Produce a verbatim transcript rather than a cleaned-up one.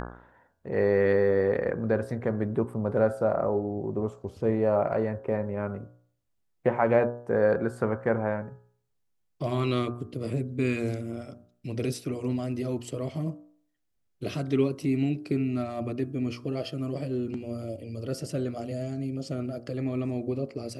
إيه، مدرسين كان بيدوك في المدرسة أو دروس خصوصية أيا كان يعني. في حاجات آه، لسه فاكرها يعني. اه انا كنت بحب آه، مدرسة العلوم عندي أوي بصراحة. لحد دلوقتي ممكن آه، بدب مشوار عشان اروح الم- المدرسة اسلم عليها، يعني مثلا اكلمها ولا موجودة اطلع